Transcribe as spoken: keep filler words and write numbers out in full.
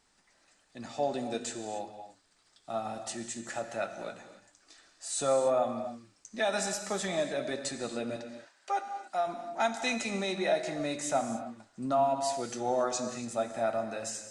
and holding the tool uh, to, to cut that wood. So um, yeah, this is pushing it a bit to the limit, but um, I'm thinking maybe I can make some knobs for drawers and things like that on this.